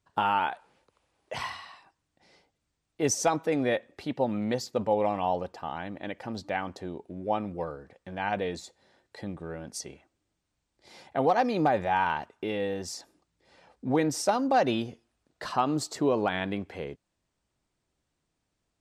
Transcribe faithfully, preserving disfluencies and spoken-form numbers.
uh, is something that people miss the boat on all the time, and it comes down to one word, and that is congruency. And what I mean by that is when somebody comes to a landing page